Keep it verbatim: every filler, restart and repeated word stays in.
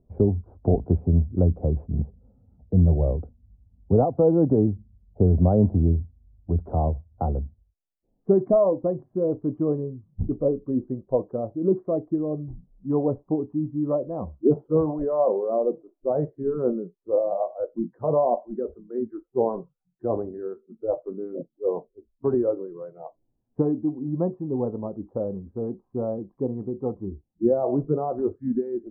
sport fishing locations in the world. Without further ado, here is my interview with Carl Allen. So Carl, thanks uh, for joining the Boat Briefing podcast. It looks like you're on your Westport G G right now. Yes, sir, we are. We're out at the site here, and it's uh, if we cut off, we got some major storms coming here this afternoon, so it's pretty ugly right now. So the, you mentioned the weather might be turning, so it's uh, it's getting a bit dodgy. Yeah, we've been out here a few days, and